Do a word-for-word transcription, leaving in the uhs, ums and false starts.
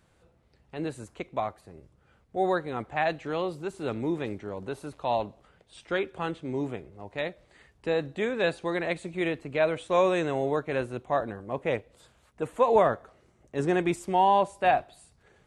And this is kickboxing. We're working on pad drills. This is a moving drill. This is called straight punch moving, okay? To do this, we're going to execute it together slowly, and then we'll work it as a partner. Okay, the footwork is going to be small steps.